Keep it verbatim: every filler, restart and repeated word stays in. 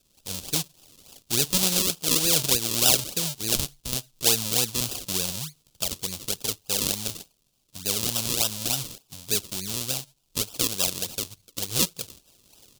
en sí. Y de esta manera puede regularse, digamos, una coemoción para que nosotros podamos de una manera más definida observar los objetos.